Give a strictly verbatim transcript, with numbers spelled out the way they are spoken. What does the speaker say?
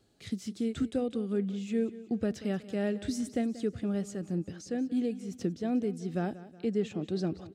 critiquer tout ordre religieux ou patriarcal, tout système qui opprimerait certaines personnes, il existe bien des divas et des chanteuses importantes.